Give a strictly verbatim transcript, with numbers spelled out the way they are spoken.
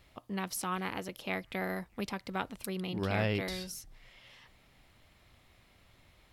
Navsana as a character. We talked about the three main right. characters.